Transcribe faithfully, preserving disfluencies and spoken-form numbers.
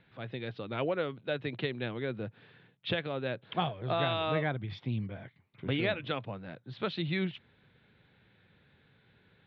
I think I saw. Now I wonder if that thing came down. We're gonna have to check on that. Oh, uh, gotta, they got to be steam back. But sure. You got to jump on that, especially huge.